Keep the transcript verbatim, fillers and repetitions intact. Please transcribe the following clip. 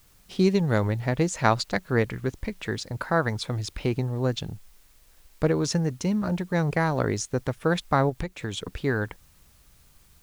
Heathen Roman had his house decorated with pictures and carvings from his pagan religion. But it was in the dim underground galleries that the first Bible pictures appeared.